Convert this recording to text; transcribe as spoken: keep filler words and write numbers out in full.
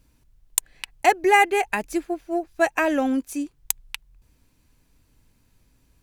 Ebla ɖe atiƒuƒu ƒe alɔ ŋuti.